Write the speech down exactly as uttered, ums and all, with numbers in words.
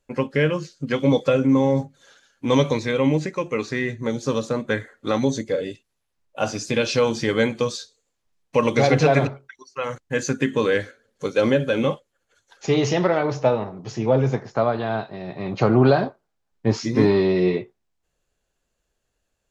rockeros. Yo como tal no, no me considero músico, pero sí me gusta bastante la música y asistir a shows y eventos. Por lo que Claro, escucho a ti también claro. te gusta ese tipo de, pues, de ambiente, ¿no? Sí, siempre me ha gustado. Pues igual desde que estaba ya eh, en Cholula, Ujú. este,